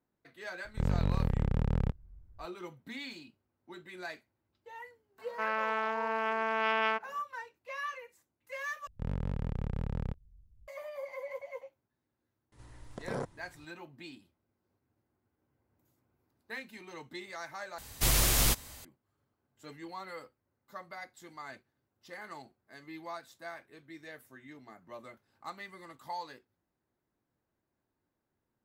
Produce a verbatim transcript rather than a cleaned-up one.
Like, yeah, that means I love you. A little bee would be like, devil. Oh my God, it's devil. Yeah, that's little bee. Thank you, little bee. I highlight you. So if you want to come back to my channel and rewatch that, it'd be there for you, my brother. I'm even going to call it